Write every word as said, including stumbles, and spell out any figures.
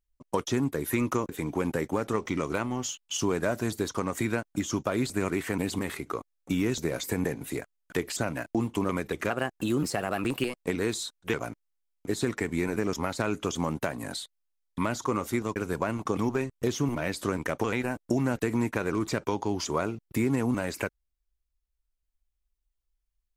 ochenta y cinco a cincuenta y cuatro kilogramos, su edad es desconocida, y su país de origen es México. Y es de ascendencia texana. Un tunometecabra, y un sarabambique. Él es, Devan. Es el que viene de los más altos montañas. Más conocido que Devan con V, es un maestro en capoeira, una técnica de lucha poco usual, tiene una estatura